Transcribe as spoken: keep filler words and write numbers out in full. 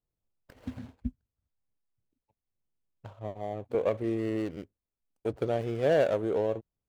हाँ, तो अभी उतना ही है अभी और